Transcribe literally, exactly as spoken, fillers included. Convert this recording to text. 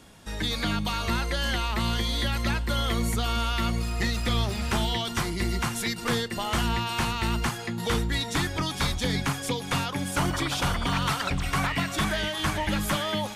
E na balada é a rainha da dança, então pode se preparar. Vou pedir pro D J soltar um som, te chamar. A batida é empolgação,